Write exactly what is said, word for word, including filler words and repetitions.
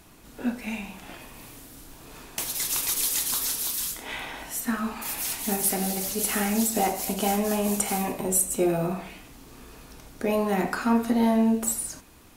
Okay. So, I know I've said it a few times, but again, my intent is to bring that confidence,